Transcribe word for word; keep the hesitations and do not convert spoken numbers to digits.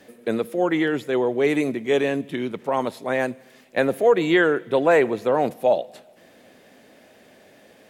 In the forty years they were waiting to get into the promised land, and the forty-year delay was their own fault.